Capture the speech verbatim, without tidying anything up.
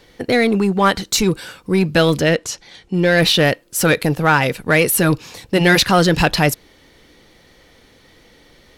there and we want to rebuild it, nourish it so it can thrive, right? So the Nourish Collagen Peptides